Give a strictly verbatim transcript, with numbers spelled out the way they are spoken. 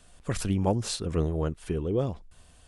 For three months, everything went fairly well.